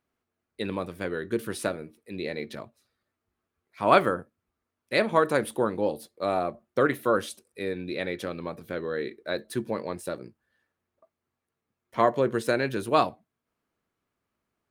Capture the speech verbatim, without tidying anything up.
in the month of February, good for seventh in the N H L. However, they have a hard time scoring goals. Uh, thirty-first in the N H L in the month of February at two point one seven. Power play percentage as well.